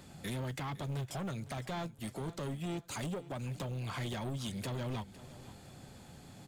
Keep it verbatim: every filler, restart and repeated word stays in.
呢一位嘉賓呢，可能大家如果對於體育運動係有研究有留